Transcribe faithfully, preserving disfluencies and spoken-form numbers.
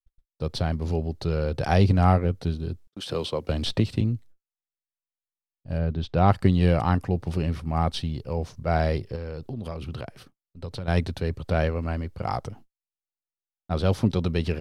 Dat zijn bijvoorbeeld uh, de eigenaren. Het, het toestel staat bij een stichting. Uh, dus daar kun je aankloppen voor informatie of bij uh, het onderhoudsbedrijf. Dat zijn eigenlijk de twee partijen waar wij mee praten. Nou, zelf vond ik dat een beetje